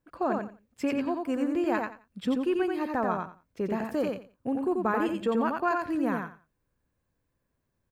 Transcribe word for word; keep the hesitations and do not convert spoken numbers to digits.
ᱠᱷᱚᱱ ᱪᱮᱫ ᱦᱚᱸ ᱠᱤᱨᱤᱧ ᱨᱮᱭᱟᱜ ᱡᱷᱩᱸᱠᱤ ᱵᱟᱹᱧ ᱦᱟᱛᱟᱣᱟ ᱪᱮᱫᱟᱜ ᱥᱮ ᱩᱱᱠᱩ ᱵᱟᱹᱲᱤᱡ ᱡᱚᱢᱟᱜ ᱠᱚ ᱟᱹᱠᱷᱨᱤᱧᱟ ᱾